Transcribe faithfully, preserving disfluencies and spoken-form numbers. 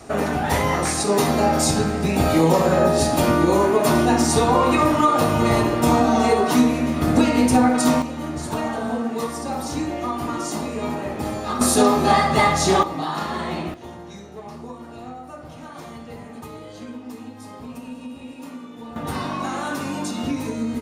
My soul that to be yours. You're all that's all you're wrong and all little cutie. When you talk to me, when the whole world stops, you are my sweetheart. I'm so glad that you're mine. You are one of a kind and you mean to me what I mean to you.